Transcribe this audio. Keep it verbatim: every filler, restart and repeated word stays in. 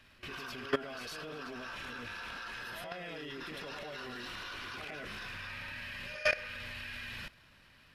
It's weird on the still, finally you get to a point where you kind of